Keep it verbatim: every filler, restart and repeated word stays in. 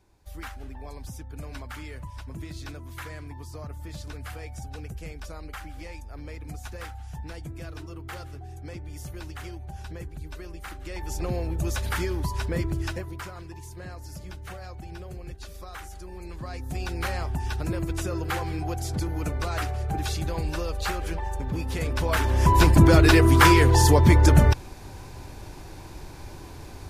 frequently while I'm sipping on my beer. My vision of a family was artificial and fake, so when it came time to create, I made a mistake. Now you got a little brother, maybe it's really you. Maybe you really forgave us knowing we was confused. Maybe every time that he smiles it's you proudly knowing that your father's doing the right thing now. I never tell a woman what to do with her body, but if she don't love children, then we can't party. Think about it every year, so I picked up a